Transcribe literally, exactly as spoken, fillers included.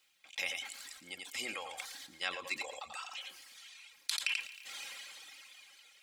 Te nyithindo nyalo dhi go abal.